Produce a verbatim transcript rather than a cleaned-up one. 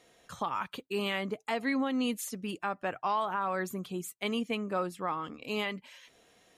clock, and everyone needs to be up at all hours in case anything goes wrong. And